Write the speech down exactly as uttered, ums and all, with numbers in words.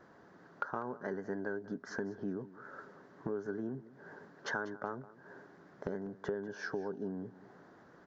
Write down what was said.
Carl Alexander Gibson Hill, Rosaline Chan Pang, and Zeng Shouyin.